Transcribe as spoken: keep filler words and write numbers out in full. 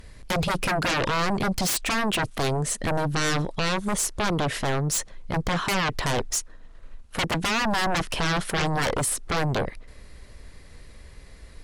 and he can go on into Stranger Things and evolve all the Splendor films into horror types, for the very name of California is splendor.